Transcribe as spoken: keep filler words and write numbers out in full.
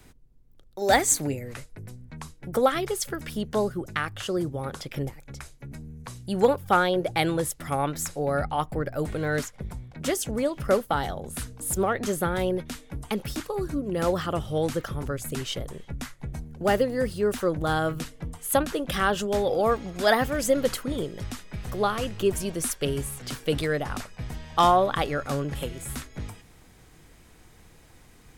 Less weird. Glide is for people who actually want to connect. You won't find endless prompts or awkward openers, just real profiles, smart design, and people who know how to hold the conversation. Whether you're here for love, something casual, or whatever's in between, Glide gives you the space to figure it out, all at your own pace.